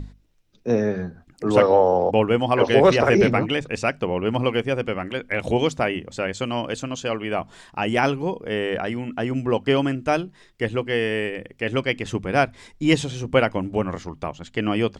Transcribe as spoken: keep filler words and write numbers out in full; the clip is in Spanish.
Eh, luego, o sea, volvemos a lo que decía C P Pangles. ¿No? Exacto, volvemos a lo que decía C P Pangles. El juego está ahí, o sea, eso no, eso no se ha olvidado. Hay algo, eh, hay un, hay un bloqueo mental que es lo que, que es lo que hay que superar. Y eso se supera con buenos resultados. Es que no hay otra.